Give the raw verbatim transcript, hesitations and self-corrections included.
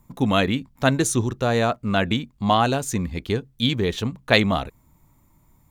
കുമാരി തന്റെ സുഹൃത്തായ നടി മാലാ സിൻഹയ്ക്ക് ഈ വേഷം കൈമാറി.